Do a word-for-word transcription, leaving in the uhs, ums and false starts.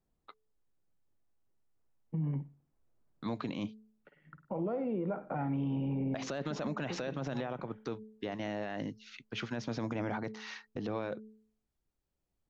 مم. ممكن ايه؟ والله لا يعني. احصائيات مثلا، ممكن احصائيات مثلا ليها علاقه بالطب يعني. يعني في- بشوف ناس مثلا ممكن يعملوا حاجات اللي هو